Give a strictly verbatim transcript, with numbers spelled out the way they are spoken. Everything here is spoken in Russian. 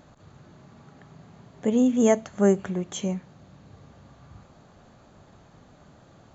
привет выключи